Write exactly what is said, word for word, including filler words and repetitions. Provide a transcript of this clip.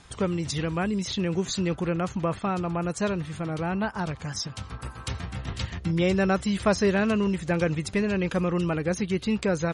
Toka amin'ny Jiramany misy ny angofo sy ny ankorana fomba ahafahana manatsara ny fifanarahana arak'asa. Miaina anaty fahasairana noho ny fidangan'ny vidim-piainana ny ankamaroan'ny malagasy ankehitriny ka